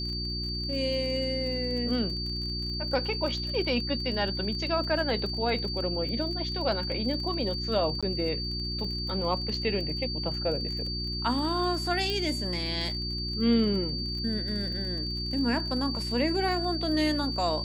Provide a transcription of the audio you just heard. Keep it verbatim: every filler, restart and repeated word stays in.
へえ。うん。なんか結構一人で行くってなると道がわからないと怖いところもいろんな人がなんか犬込みのツアーを組んでとあのアップしてるんで結構助かるんですよ。ああ、それいいですね。うん。うんうんうん。でもやっぱなんかそれぐらいほんとね、なんか